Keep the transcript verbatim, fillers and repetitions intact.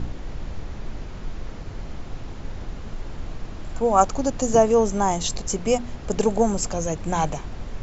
фу откуда ты завел знаешь что тебе по другому сказать надо